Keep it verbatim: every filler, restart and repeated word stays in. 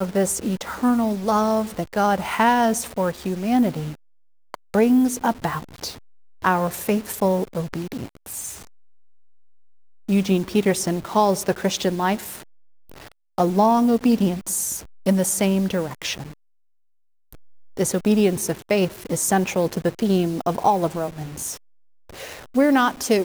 of this eternal love that God has for humanity brings about our faithful obedience. Eugene Peterson calls the Christian life a long obedience in the same direction. This obedience of faith is central to the theme of all of Romans. We're not to